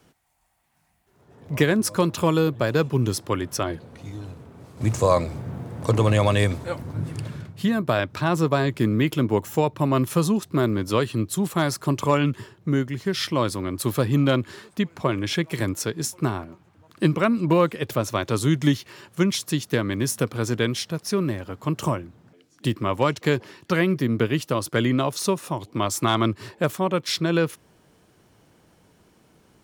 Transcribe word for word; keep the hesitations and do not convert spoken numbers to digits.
Grenzkontrolle bei der Bundespolizei. Mietwagen, konnte man ja mal nehmen. Ja. Hier bei Pasewalk in Mecklenburg-Vorpommern versucht man mit solchen Zufallskontrollen mögliche Schleusungen zu verhindern. Die polnische Grenze ist nahe. In Brandenburg, etwas weiter südlich, wünscht sich der Ministerpräsident stationäre Kontrollen. Dietmar Woidke drängt im Bericht aus Berlin auf Sofortmaßnahmen. Er fordert schnelle